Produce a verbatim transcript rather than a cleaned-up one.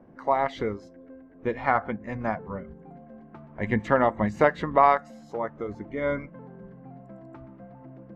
clashes that happen in that room. I can turn off my section box, select those again,